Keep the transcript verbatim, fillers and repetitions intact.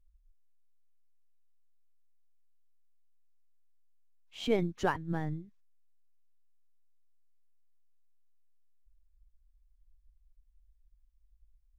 旋转门，